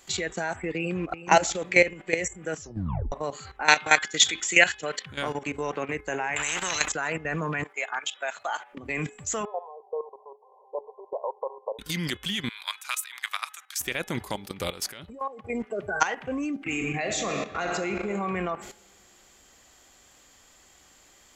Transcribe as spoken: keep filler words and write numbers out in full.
jetzt auch für ihn ausschlaggebend gewesen, dass er auch praktisch fixiert hat. Ja. Aber ich war da nicht alleine. Ich war jetzt in dem Moment die Ansprechpartnerin. So. Ihm geblieben und hast eben gewartet, bis die Rettung kommt und alles, gell? Ja, ich bin total bei ihm geblieben, hey schon. Also ich habe mich noch